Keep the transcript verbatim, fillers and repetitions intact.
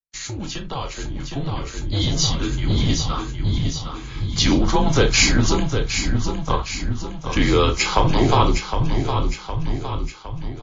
数千大臣与宫大臣一起的牛一起一起酒庄在池子在池子在池子这个长头发的长头发的长头发的长头发